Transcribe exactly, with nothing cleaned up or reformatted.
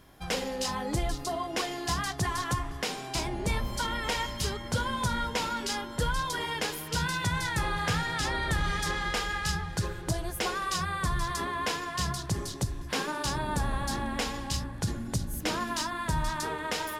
Will I live or will I die? And if I have to go, I wanna go with a smile, with a smile, smile.